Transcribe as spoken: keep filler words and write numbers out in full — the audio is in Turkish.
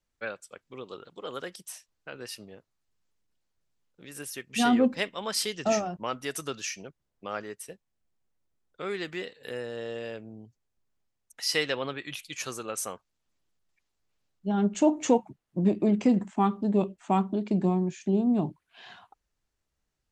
Berat bak buralara. Buralara git kardeşim ya. Vizesi yok, bir şey Ya yok. bu Hem ama şey de düşün. evet. Maddiyatı da düşünüp maliyeti. Öyle bir eee, şeyle bana bir ilk üç hazırlasan. Yani çok çok bir ülke farklı gö- farklı ülke görmüşlüğüm yok.